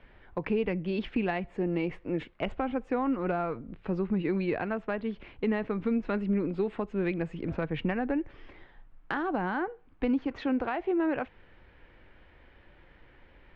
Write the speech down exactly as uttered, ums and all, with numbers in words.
okay, dann gehe ich vielleicht zur nächsten S-Bahn-Station oder versuche mich irgendwie andersweitig innerhalb von fünfundzwanzig Minuten so fortzubewegen, dass ich im Zweifel schneller bin. Aber bin ich jetzt schon drei, vier Mal mit auf